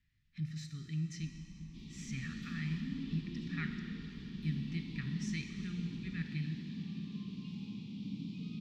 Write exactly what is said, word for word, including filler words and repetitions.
Han forstod ingenting. Særeje, ægtepagt. Jamen, den gamle sag kunne da umuligt være gældende.